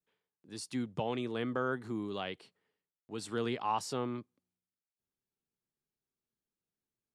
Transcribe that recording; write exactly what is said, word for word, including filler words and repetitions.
this dude Boney Lindbergh, who like was really awesome.